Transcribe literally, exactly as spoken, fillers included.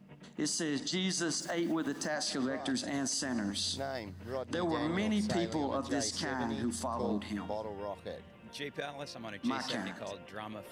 It says, Jesus ate with the tax collectors and sinners. Name, there were many people of this kind who followed him. G Palace, I'm on a G seventy called Drama